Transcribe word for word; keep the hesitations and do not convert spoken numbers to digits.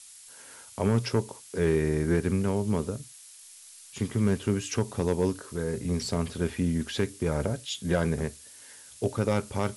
Ama çok e, verimli olmadı. Çünkü metrobüs çok kalabalık ve insan trafiği yüksek bir araç. Yani o kadar park